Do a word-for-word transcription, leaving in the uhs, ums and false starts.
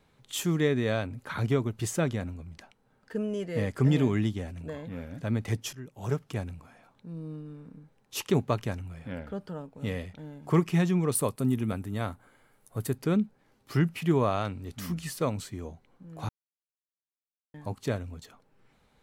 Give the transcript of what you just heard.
대출에 대한 가격을 비싸게 하는 겁니다. 금리를. 네, 금리를 네. 올리게 하는 네. 거. 네. 그다음에 대출을 어렵게 하는 거예요. 음. 쉽게 못 받게 하는 거예요. 네. 그렇더라고요. 예. 네. 그렇게 해줌으로써 어떤 일을 만드냐. 어쨌든 불필요한 투기성 수요, 음. 과... 네. 억제하는 거죠.